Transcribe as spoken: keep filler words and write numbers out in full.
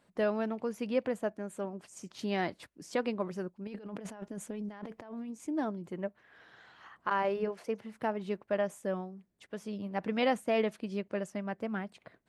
Então eu não conseguia prestar atenção se tinha, tipo, se tinha alguém conversando comigo, eu não prestava atenção em nada que estavam me ensinando, entendeu? Aí eu sempre ficava de recuperação. Tipo assim, na primeira série eu fiquei de recuperação em matemática.